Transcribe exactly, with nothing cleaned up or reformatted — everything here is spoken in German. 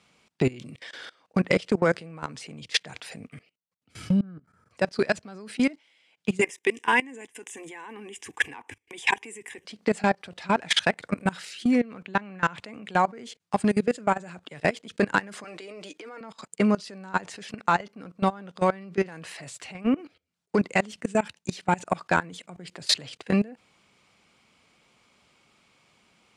bilden und echte Working Moms hier nicht stattfinden. Hm. Dazu erstmal so viel. Ich selbst bin eine seit vierzehn Jahren und nicht zu knapp. Mich hat diese Kritik deshalb total erschreckt und nach vielem und langem Nachdenken glaube ich, auf eine gewisse Weise habt ihr recht. Ich bin eine von denen, die immer noch emotional zwischen alten und neuen Rollenbildern festhängen. Und ehrlich gesagt, ich weiß auch gar nicht, ob ich das schlecht finde.